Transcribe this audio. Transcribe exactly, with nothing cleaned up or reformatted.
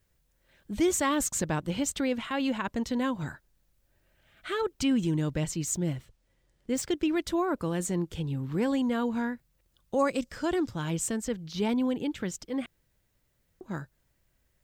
This asks about the history of how you happen to know her. How do you know Bessie Smith? This could be rhetorical, as in, can you really know her? Or it could imply a sense of genuine interest in her.